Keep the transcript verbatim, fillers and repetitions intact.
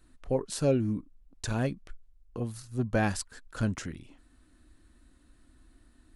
Port Salut, type of the Basque Country.